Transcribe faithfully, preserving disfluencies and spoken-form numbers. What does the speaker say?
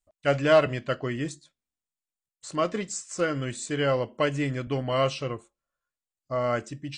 А для армии такой есть? Смотрите сцену из сериала «Падение дома Ашеров». А, типичный